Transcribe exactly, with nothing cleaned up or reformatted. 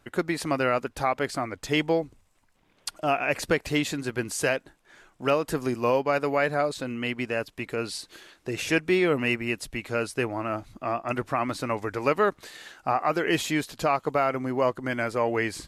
There could be some other other topics on the table. Uh, expectations have been set relatively low by the White House, and maybe that's because they should be, or maybe it's because they want to uh, underpromise and overdeliver. Uh, other issues to talk about, and we welcome in, as always,